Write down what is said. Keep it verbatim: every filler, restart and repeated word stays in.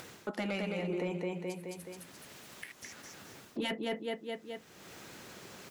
televidente. Y, y, y, y, y,